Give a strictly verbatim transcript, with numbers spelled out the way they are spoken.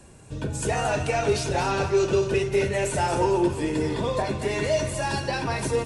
Se ela quer o estrago, eu dou P T nessa Rover. Tá interessada, mas eu